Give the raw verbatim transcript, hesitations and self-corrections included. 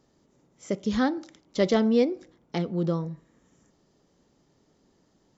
Sekihan Jajangmyeon and Udon